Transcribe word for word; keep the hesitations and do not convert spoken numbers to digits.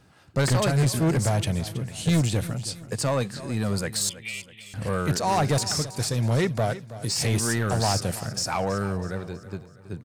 But it's good all Chinese like, food and bad Chinese food. Huge difference. It's all like, you know, it's like, or it's all, I guess, cooked the same way, but it tastes a lot different. Sour or whatever the, the, the